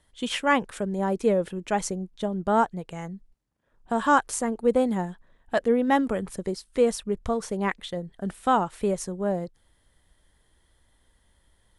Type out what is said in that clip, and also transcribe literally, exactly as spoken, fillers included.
She shrank from the idea of addressing John Barton again. Her heart sank within her at the remembrance of his fierce repulsing action and far fiercer words.